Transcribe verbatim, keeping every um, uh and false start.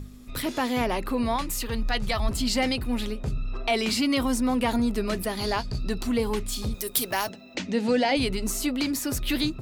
Préparée à la commande sur une pâte garantie jamais congelée. Elle est généreusement garnie de mozzarella, de poulet rôti, de kebab, de volaille et d'une sublime sauce curry.